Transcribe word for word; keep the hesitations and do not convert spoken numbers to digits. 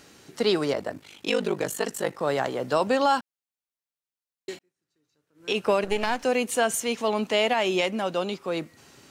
Tri u jedan. I Udruga Srce koja je dobila i koordinatorica svih volontera i jedna od onih koji